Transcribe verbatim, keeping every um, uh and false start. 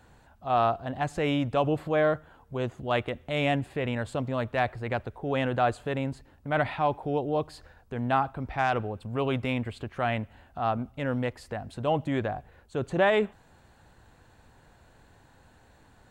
uh, an S A E double flare with like an A N fitting or something like that, because they got the cool anodized fittings. No matter how cool it looks, they're not compatible. It's really dangerous to try and um, intermix them. So don't do that. So today,